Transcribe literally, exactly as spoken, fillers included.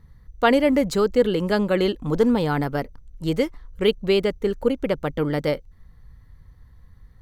பன்னிரண்டு ஜோதிர்லிங்கங்களில் முதன்மையானவர், இது ரிக்வேதத்தில் குறிப்பிடப்பட்டுள்ளது.